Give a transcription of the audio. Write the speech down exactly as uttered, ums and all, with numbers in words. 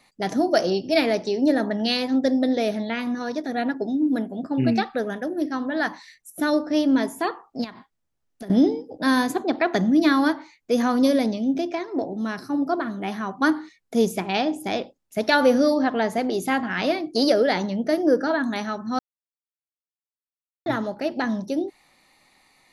là thú vị. Cái này là kiểu như là mình nghe thông tin bên lề hành lang thôi, chứ thật ra nó cũng mình cũng không có Ừ. chắc được là đúng hay không. Đó là sau khi mà sáp nhập tỉnh à, sáp nhập các tỉnh với nhau á, thì hầu như là những cái cán bộ mà không có bằng đại học á thì sẽ sẽ sẽ cho về hưu hoặc là sẽ bị sa thải á, chỉ giữ lại những cái người có bằng đại học thôi, là một cái bằng chứng